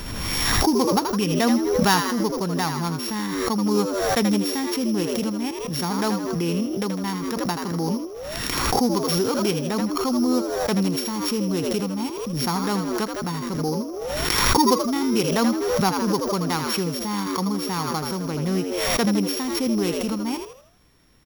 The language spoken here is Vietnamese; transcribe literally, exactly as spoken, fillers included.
Khu vực Bắc Biển Đông và khu vực quần đảo Hoàng Sa không mưa, tầm nhìn xa trên mười ki lô mét, gió đông đến đông nam cấp ba, cấp bốn. Khu vực giữa Biển Đông không mưa, tầm nhìn xa trên mười ki lô mét, gió đông cấp ba, cấp bốn. Khu vực Nam Biển Đông và khu vực quần đảo Trường Sa có mưa rào và dông vài nơi, tầm nhìn xa trên mười ki lô mét,